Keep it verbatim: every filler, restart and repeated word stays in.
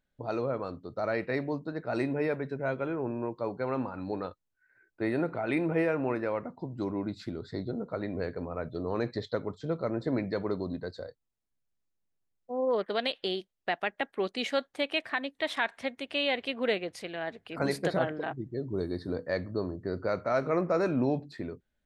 ভালোভাবে মানতো, তারা এটাই বলতো যে কালীন ভাইয়া বেঁচে থাকাকালীন অন্য কাউকে আমরা মানবো না। তো এই জন্য কালীন ভাইয়ার মরে যাওয়াটা খুব জরুরি ছিল, সেই জন্য কালীন ভাইয়াকে মারার জন্য অনেক চেষ্টা করছিল, কারণ সে মির্জাপুরে গদিটা চায়। ও, তো মানে এই ব্যাপারটা প্রতিশোধ থেকে খানিকটা স্বার্থের দিকেই আর কি ঘুরে গেছিল, আর কি খানিকটা বুঝতে স্বার্থের পারলাম। দিকে ঘুরে গেছিল একদমই, কা- তার কারণ তাদের লোভ ছিল।